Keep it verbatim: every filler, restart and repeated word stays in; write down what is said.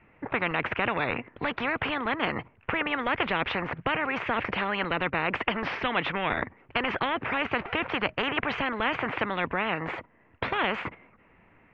For your next getaway, like European linen, premium luggage options, buttery soft Italian leather bags, and so much more. And is all priced at fifty to eighty percent less than similar brands. Plus,